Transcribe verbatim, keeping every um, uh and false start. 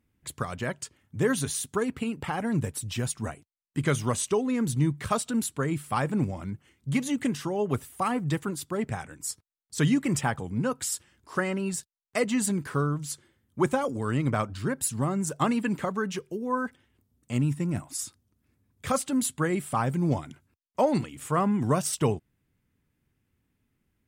project, there's a spray paint pattern that's just right. Because Rust-Oleum's new Custom Spray five in one gives you control with five different spray patterns. So you can tackle nooks, crannies, edges, and curves without worrying about drips, runs, uneven coverage, or anything else. Custom Spray five in one. Only from Rust-Oleum.